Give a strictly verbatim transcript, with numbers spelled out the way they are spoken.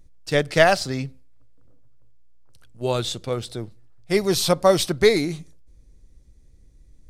Ted Cassidy was supposed to. He was supposed to be